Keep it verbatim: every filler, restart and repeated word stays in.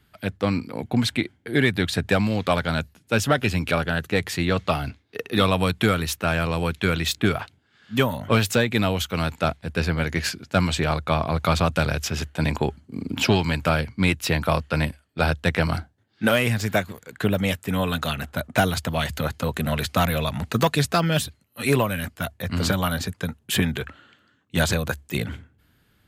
että on kumminkin yritykset ja muut alkaneet, tai väkisinkin alkaneet keksiä jotain, jolla voi työllistää ja jolla voi työllistyä. Joo. Olisitko sä ikinä uskonut, että, että esimerkiksi tämmöisiä alkaa, alkaa satella, että sä sitten niin kuin Zoomin tai Meetsien kautta niin lähdet tekemään? No eihän sitä kyllä miettinyt ollenkaan, että tällaista vaihtoehtoakin olisi tarjolla, mutta toki sitä on myös iloinen, että, että mm. sellainen sitten syntyi ja se otettiin